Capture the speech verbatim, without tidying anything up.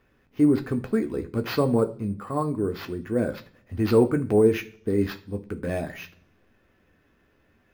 He was completely but somewhat incongruously dressed, and his open, boyish face looked abashed.